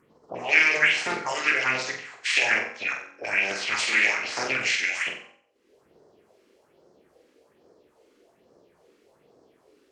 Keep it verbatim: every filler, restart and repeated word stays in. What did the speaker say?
O yüzden bence birazcık şey yaptı. Yani yazması yani. Sen ne düşünüyorsun?